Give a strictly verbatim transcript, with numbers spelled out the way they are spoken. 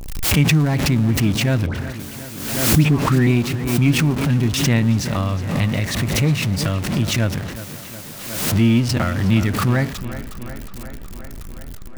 interacting with each other, we will create mutual understandings of and expectations of each other. These are neither correct